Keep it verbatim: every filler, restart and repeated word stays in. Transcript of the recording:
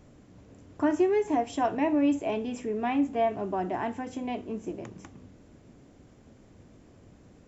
consumers have short memories and this reminds them about the unfortunate incident